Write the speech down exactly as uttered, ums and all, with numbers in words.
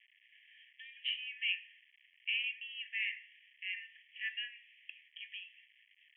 Qiming, Amy Wen, and Helen Gibby.